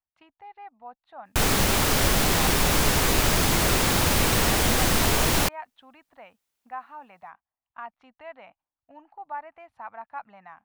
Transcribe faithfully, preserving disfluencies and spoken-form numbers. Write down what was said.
ᱪᱤᱛᱟᱹᱨ ᱨᱮ ᱵᱚᱪᱪᱚᱱ ᱨᱮᱭᱟᱜ ᱪᱩᱨᱤᱛ ᱨᱮᱭ ᱜᱟᱦᱟᱣ ᱞᱮᱫᱟ ᱟᱨ ᱪᱤᱛᱟᱹᱨ ᱨᱮ ᱩᱱᱠᱩ ᱵᱟᱨᱮᱛᱮ ᱥᱟᱵ ᱨᱟᱠᱟᱵ ᱞᱮᱱᱟ।